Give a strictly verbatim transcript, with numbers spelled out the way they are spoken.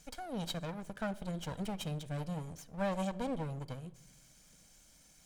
returning each other with a confidential interchange of ideas where they had been during the day,